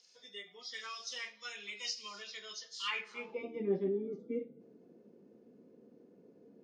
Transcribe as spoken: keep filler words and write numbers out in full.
দেখবো সেটা হচ্ছে একবার লেটেস্ট মডেল, সেটা হচ্ছে I three ten generation. Speed